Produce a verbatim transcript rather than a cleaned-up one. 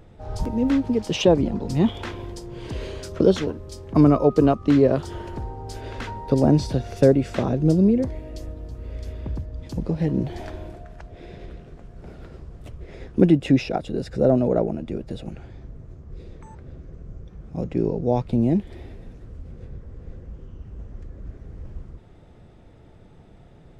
Maybe we can get the Chevy emblem, yeah? For this one, I'm gonna open up the uh, the lens to thirty-five millimeter. We'll go ahead and I'm gonna do two shots of this because I don't know what I want to do with this one. I'll do a walking in.